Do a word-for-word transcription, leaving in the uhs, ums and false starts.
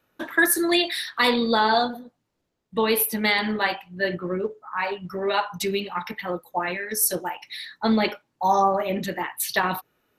Personally, I love Boyz two Men, like the group. I grew up doing a cappella choirs, so like I'm like all into that stuff.